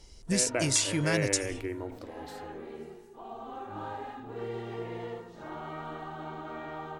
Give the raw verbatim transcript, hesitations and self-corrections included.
This eh beh, is humanity. È Game of Thrones.